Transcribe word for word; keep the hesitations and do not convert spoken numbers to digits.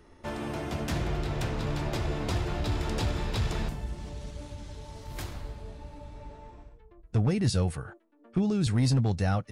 The wait is over. Hulu's Reasonable Doubt